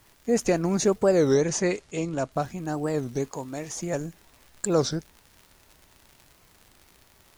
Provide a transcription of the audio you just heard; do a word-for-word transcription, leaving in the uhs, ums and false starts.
Este anuncio puede verse en la página web de Commercial Closet.